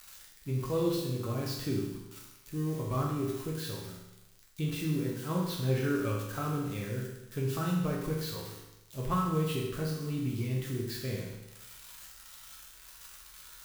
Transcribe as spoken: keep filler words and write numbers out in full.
enclosed in a glass tube through a body of quicksilver into an ounce measure of common air confined by quicksilver, upon which it presently began to expand.